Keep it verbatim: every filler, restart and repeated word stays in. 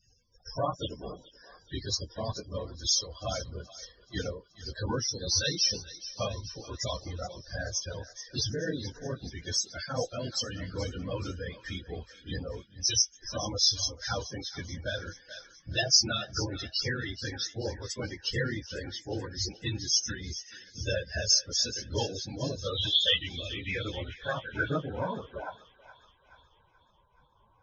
profitable because the profit motive is so high. But, you know, the commercialization of what we're talking about with past health is very important because how else are you going to motivate people, you know, just promises of how things could be better? That's not going to carry things forward. What's going to carry things forward is an industry that has specific goals, and one of those is saving money, the other one is profit. There's nothing wrong with that.